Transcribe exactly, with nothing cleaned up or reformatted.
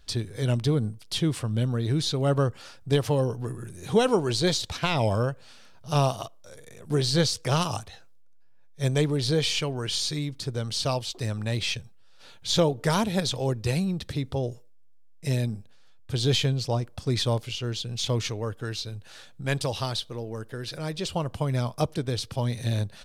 to, and I'm doing two from memory, whosoever, therefore, whoever resists power, uh, resists God, and they resist shall receive to themselves damnation. So God has ordained people in positions like police officers and social workers and mental hospital workers. And I just want to point out up to this point, and